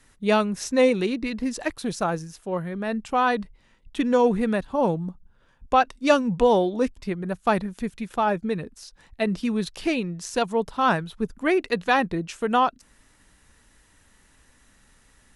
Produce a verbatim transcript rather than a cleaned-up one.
Young Snaily did his exercises for him and tried to know him at home, but young Bull licked him in a fight of fifty-five minutes, and he was caned several times with great advantage for not